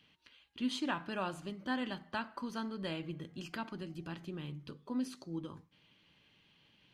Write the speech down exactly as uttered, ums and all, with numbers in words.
Riuscirà però a sventare l'attacco usando David, il capo del dipartimento, come scudo.